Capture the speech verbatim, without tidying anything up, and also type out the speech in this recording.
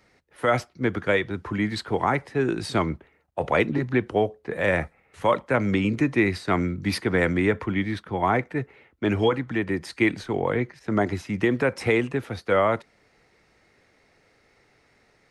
Først med begrebet politisk korrekthed, som oprindeligt blev brugt af folk, der mente det, som vi skal være mere politisk korrekte, men hurtigt blev det et skældsord, ikke? Så man kan sige, dem, der talte for større